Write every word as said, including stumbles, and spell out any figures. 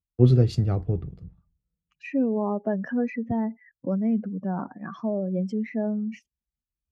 都是在新加坡读的吗？是，我本科是在国内读的，然后研究生是